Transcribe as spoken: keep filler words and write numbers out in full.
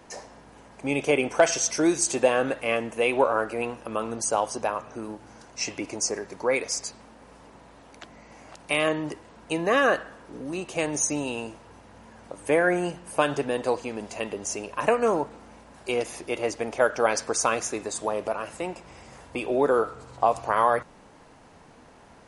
communicating precious truths to them, and they were arguing among themselves about who should be considered the greatest. And in that, we can see a very fundamental human tendency. I don't know if it has been characterized precisely this way, but I think the order of priority